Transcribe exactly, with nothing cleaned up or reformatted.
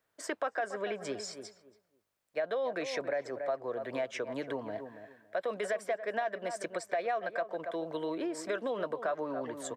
Часы показывали десять. Я долго еще бродил по городу, ни о чем не думая. Потом безо всякой надобности постоял на каком-то углу и свернул на боковую улицу.